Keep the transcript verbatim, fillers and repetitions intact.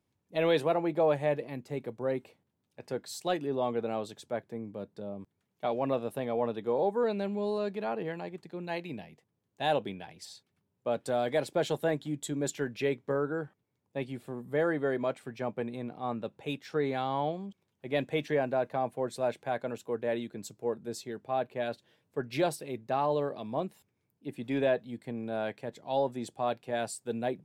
Anyways, why don't we go ahead and take a break. It took slightly longer than I was expecting, but um, got one other thing I wanted to go over, and then we'll uh, get out of here, and I get to go nighty-night. That'll be nice. But uh, I got a special thank you to Mister Jake Berger. Thank you for very, very much for jumping in on the Patreon. Again, patreon.com forward slash pack underscore daddy. You can support this here podcast for just a dollar a month. If you do that, you can uh, catch all of these podcasts the night